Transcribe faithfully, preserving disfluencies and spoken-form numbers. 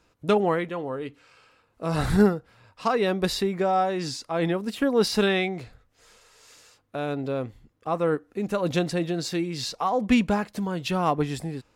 Don't worry, don't worry. Uh, hi, Embassy guys. I know that you're listening. And uh, other intelligence agencies. I'll be back to my job. I just need to